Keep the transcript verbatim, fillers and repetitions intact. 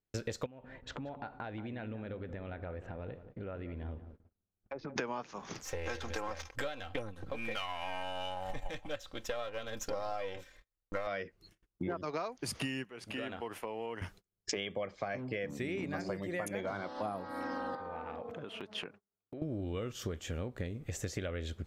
Es, es como, es como adivina el número que tengo en la cabeza, ¿vale? Y lo he adivinado. Es un temazo. Sí. Es un temazo. Gana. Gana. Okay. No. No escuchaba Gana en su... Ay. Ay. ¿Me ha tocado? Skip, skip, Gana. Por favor. Sí, porfa, es que sí, no soy muy fan de Gana. Wow. Wow. El Switcher. Uh, el Switcher, ok. Este sí lo habréis escuchado.